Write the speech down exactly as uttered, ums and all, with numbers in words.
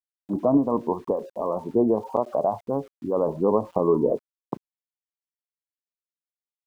Antoni del Porquet, a les velles fa carasses i a les joves fa l'ullet.